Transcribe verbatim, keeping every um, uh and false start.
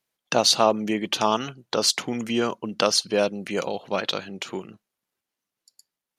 Das haben wir getan, das tun wir und das werden wir auch weiterhin tun.